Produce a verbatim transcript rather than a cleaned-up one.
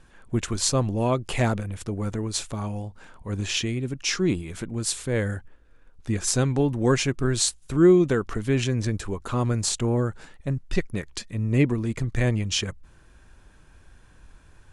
which was some log cabin if the weather was foul, or the shade of a tree if it was fair. The assembled worshippers threw their provisions into a common store and picnicked in neighborly companionship.